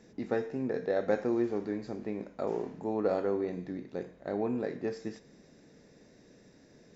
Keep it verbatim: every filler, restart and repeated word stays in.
if I think that there are better ways of doing something I will go the other way and do it like I won't like just listen